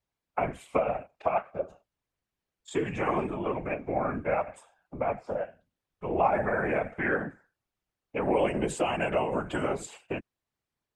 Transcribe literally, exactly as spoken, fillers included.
I've uh, talked to Sue Jones a little bit more in depth about the, the library up here. They're willing to sign it over to us.